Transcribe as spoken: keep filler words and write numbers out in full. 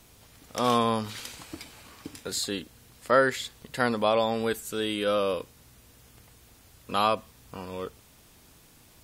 Um, let's see. First, you turn the bottle on with the uh, knob. I don't know what.